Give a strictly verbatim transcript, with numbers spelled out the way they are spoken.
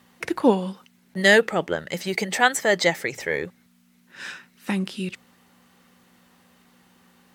the call. No problem. If you can transfer Jeffrey through. Thank you.